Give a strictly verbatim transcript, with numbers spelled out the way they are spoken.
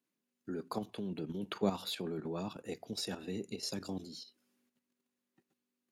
Le canton de Montoire-sur-le-Loir est conservé et s'agrandit.